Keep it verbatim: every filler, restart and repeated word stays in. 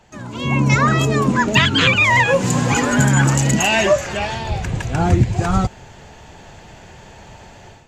Nice job. Nice job.